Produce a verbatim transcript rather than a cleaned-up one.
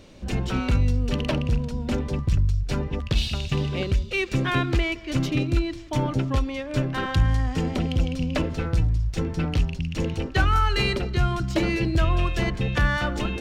And if I make a tear fall from your eye, darling, don't you know that I would